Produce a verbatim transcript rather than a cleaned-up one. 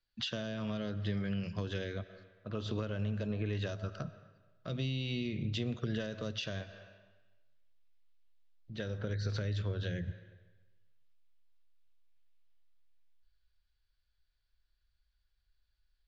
चाहे हमारा जिमिंग हो जाएगा। मतलब सुबह रनिंग करने के लिए जाता था, अभी जिम खुल जाए तो अच्छा है, ज़्यादातर एक्सरसाइज हो जाएगा।